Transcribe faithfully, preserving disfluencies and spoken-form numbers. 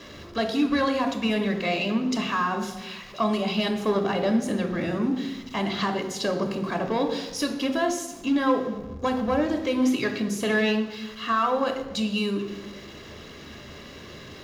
Like, you really have to be on your game to have only a handful of items in the room and have it still look incredible. So give us, you know, like, what are the things that you're considering? How do you